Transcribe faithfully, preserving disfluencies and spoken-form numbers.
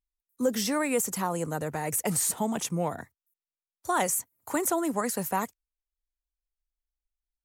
luxurious Italian leather bags, and so much more. Plus, Quince only works with factories